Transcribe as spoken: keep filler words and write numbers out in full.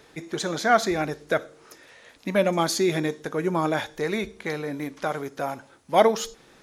liittyy sellaiseen asiaan, että nimenomaan siihen, että kun Jumala lähtee liikkeelle, niin tarvitaan varusta.